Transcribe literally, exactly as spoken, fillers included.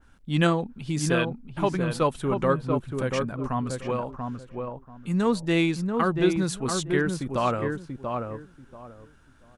You know, he you said, know, he helping said, himself to a dark blue confection that promised well. promised well. In those days, In those our days, business was our scarcely business was thought of. Thought of.